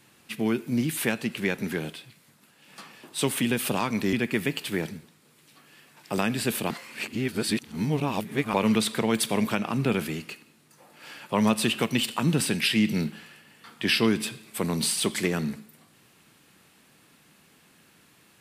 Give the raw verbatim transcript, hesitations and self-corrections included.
wohl nie fertig werden wird. So viele Fragen, die wieder geweckt werden. Allein diese Frage, warum das Kreuz, warum kein anderer Weg? Warum hat sich Gott nicht anders entschieden, die Schuld von uns zu klären?